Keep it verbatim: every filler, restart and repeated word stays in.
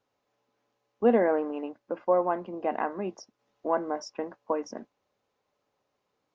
Literally meaning, before one can get Amrit, one must drink poison.